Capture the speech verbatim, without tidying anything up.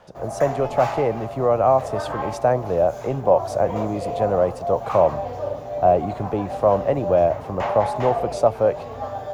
And send your track in if you're an artist from East Anglia, inbox at new music generator dot com. Uh, you can be from anywhere from across Norfolk, Suffolk,